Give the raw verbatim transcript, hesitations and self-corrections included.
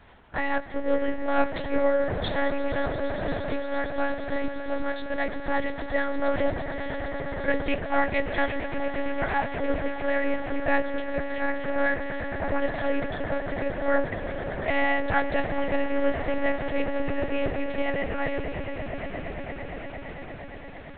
I absolutely love your shiny so much that I decided to download it. Christy Clark and Johnny King are absolutely hilarious. You guys are spectacular. I want to tell you to keep up the good work. And I'm definitely going to be listening next week. If you can, it might be.